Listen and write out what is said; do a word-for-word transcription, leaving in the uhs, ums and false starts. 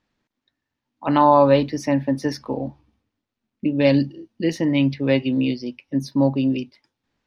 On our way to San Francisco, we were listening to reggae music and smoking weed.